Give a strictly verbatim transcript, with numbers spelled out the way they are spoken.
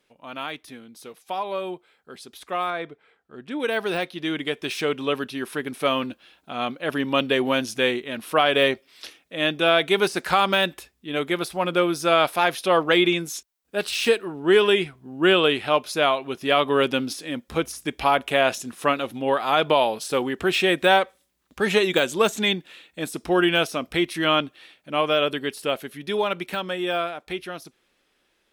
on iTunes. So follow or subscribe or do whatever the heck you do to get this show delivered to your friggin' phone um, every Monday, Wednesday, and Friday. And uh, give us a comment. You know, give us one of those uh, five-star ratings. That shit really, really helps out with the algorithms and puts the podcast in front of more eyeballs. So we appreciate that. Appreciate you guys listening and supporting us on Patreon and all that other good stuff. If you do want to become a, uh, a Patreon supporter,